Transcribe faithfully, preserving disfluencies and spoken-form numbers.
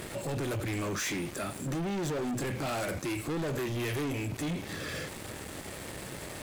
o della prima uscita, diviso in tre parti, quella degli eventi,